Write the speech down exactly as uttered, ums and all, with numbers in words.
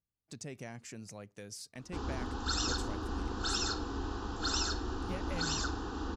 to take actions like this and take back what's right for the youth. Yeah, and